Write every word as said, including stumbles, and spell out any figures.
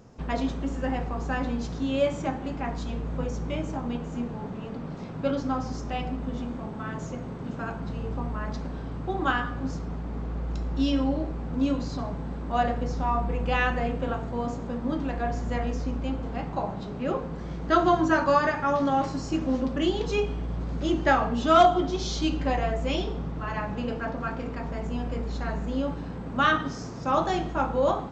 A gente precisa reforçar, gente, que esse aplicativo foi especialmente desenvolvido pelos nossos técnicos de informática, de informática, o Marcos e o Nilson. Olha, pessoal, obrigada aí pela força, foi muito legal, eles fizeram isso em tempo recorde, viu? Então vamos agora ao nosso segundo brinde. Então, jogo de xícaras, hein? Maravilha, para tomar aquele cafezinho, aquele chazinho. Marcos, solta aí, por favor.